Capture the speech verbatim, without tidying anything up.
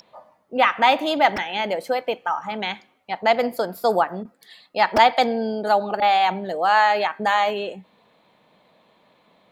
อยากได้ที่แบบไหนอ่ะเดี๋ยวช่วยติดต่อให้ไหมอยากได้เป็นสวนสวนอยากได้เป็นโรงแรมหรือว่าอยากได้